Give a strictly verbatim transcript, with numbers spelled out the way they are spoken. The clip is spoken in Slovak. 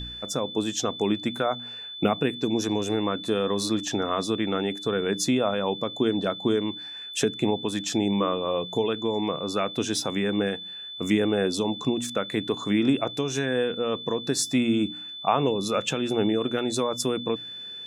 Opozičná politika, napriek tomu, že môžeme mať rozličné názory na niektoré veci, a ja opakujem, ďakujem všetkým opozičným kolegom za to, že sa vieme, vieme zomknúť v takejto chvíli. A to, že protesty, áno, začali sme my organizovať svoje protesty,